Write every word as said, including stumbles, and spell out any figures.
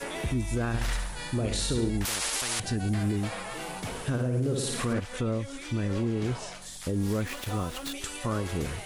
With that, my soul fainted in me. Had I not spread forth my wings and rushed aloft to find him.